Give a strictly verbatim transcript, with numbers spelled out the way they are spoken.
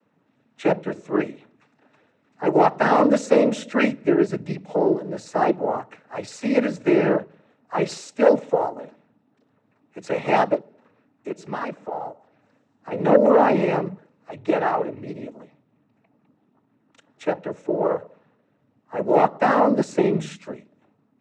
Chapter three. I walk down the same street. There is a deep hole in the sidewalk. I see it is there. I still falling. It's a habit. It's my fall. I know where I am. I get out immediately. Chapter four. I walk down the same street.